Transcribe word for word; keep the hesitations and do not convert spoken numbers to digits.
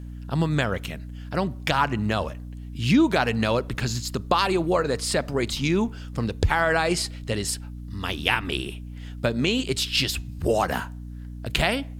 I'm American. I don't gotta know it. You gotta know it because it's the body of water that separates you from the paradise that is Miami. But me, it's just water, okay?